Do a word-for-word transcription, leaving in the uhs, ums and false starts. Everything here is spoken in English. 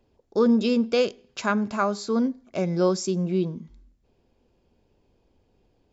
Oon Jin Teik Cham Tao Soon and Loh Sin Yun.